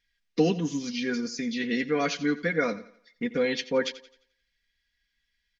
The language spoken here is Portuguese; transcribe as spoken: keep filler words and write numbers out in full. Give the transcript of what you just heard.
todos os dias assim de rave, eu acho meio pegado. Então a gente pode